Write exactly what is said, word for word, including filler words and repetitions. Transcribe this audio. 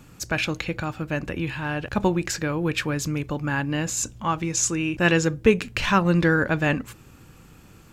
special kickoff event that you had a couple weeks ago, which was Maple Madness. Obviously, that is a big calendar event.